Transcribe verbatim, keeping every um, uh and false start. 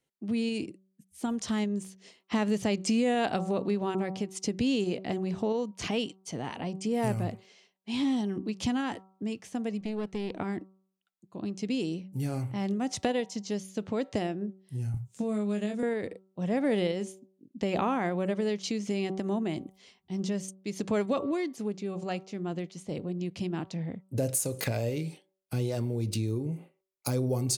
we sometimes have this idea of what we want our kids to be, and we hold tight to that idea. Yeah. But man, we cannot make somebody be what they aren't going to be. Yeah. And much better to just support them yeah. for whatever, whatever it is they are, whatever they're choosing at the moment, and just be supportive. What words would you have liked your mother to say when you came out to her? That's okay. I am with you. I want